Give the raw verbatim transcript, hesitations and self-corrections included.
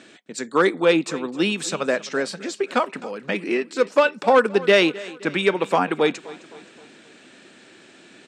It's a great way to relieve some of that stress and just be comfortable. It make, it's a fun part of the day to be able to find a way to